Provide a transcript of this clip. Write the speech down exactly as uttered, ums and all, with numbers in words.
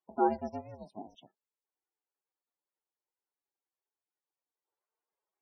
dahil edebiliriz bence.